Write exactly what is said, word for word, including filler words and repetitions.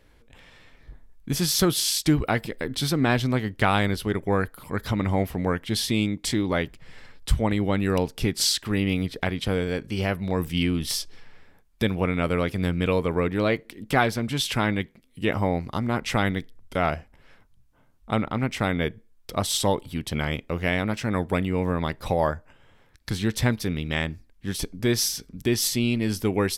This is so stupid. I, I just imagine like a guy on his way to work or coming home from work, just seeing two like twenty-one-year-old kids screaming at each other that they have more views than one another, like in the middle of the road. You're like, guys, I'm just trying to get home. I'm not trying to, uh, I'm, I'm not trying to assault you tonight, okay? I'm not trying to run you over in my car because you're tempting me, man. You're t- this this scene is the worst.